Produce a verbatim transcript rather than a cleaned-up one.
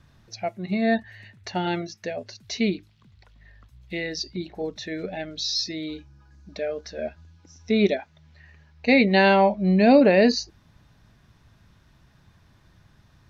what's happened here, times delta t is equal to mc delta theta. Okay, now notice